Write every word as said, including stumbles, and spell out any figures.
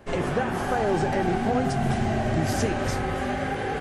If that fails at any point, he sinks.